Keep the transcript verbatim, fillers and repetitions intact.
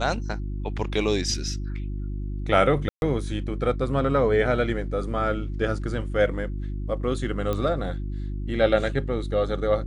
lana, ¿o por qué lo dices? Claro, claro, si tú tratas mal a la oveja, la alimentas mal, dejas que se enferme, va a producir menos lana. Y la lana que produzca va a ser de baja